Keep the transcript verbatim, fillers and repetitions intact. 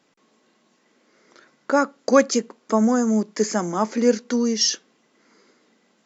как котик по моему ты сама флиртуешь